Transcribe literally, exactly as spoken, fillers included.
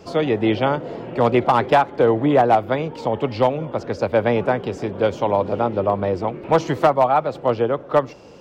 Ça, il y a des gens qui ont des pancartes « Oui à la vingt » qui sont toutes jaunes parce que ça fait vingt ans que c'est de, sur leur devant de leur maison. Moi, je suis favorable à ce projet-là comme je